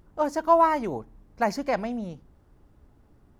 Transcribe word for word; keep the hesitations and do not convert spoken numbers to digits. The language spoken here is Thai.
เออฉันก็ว่าอยู่รายชื่อแกไม่มี